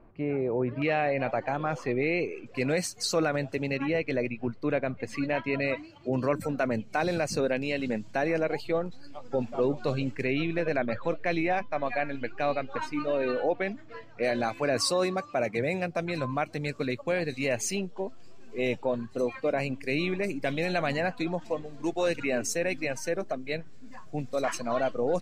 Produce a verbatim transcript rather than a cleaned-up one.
que hoy día en Atacama se ve que no es solamente minería y que la agricultura campesina tiene un rol fundamental en la soberanía alimentaria de la región, con productos increíbles de la mejor calidad. Estamos acá en el mercado campesino de Open, eh, afuera del Sodimac, para que vengan también los martes, miércoles y jueves del día cinco, eh, con productoras increíbles. Y también en la mañana estuvimos con un grupo de crianceras y crianceros también junto a la senadora Proboste,